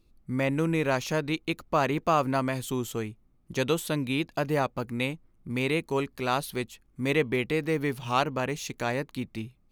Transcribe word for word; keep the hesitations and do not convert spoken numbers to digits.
ਮੈਨੂੰ ਨਿਰਾਸ਼ਾ ਦੀ ਇੱਕ ਭਾਰੀ ਭਾਵਨਾ ਮਹਿਸੂਸ ਹੋਈ ਜਦੋਂ ਸੰਗੀਤ ਅਧਿਆਪਕ ਨੇ ਮੇਰੇ ਕੋਲ ਕਲਾਸ ਵਿੱਚ ਮੇਰੇ ਬੇਟੇ ਦੇ ਵਿਵਹਾਰ ਬਾਰੇ ਸ਼ਿਕਾਇਤ ਕੀਤੀ।